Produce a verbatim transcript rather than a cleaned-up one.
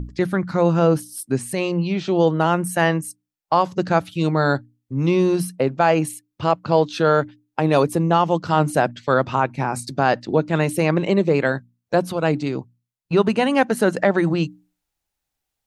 different co-hosts, the same usual nonsense, off-the-cuff humor, news, advice, pop culture. I know it's a novel concept for a podcast, but what can I say? I'm an innovator. That's what I do. You'll be getting episodes every week.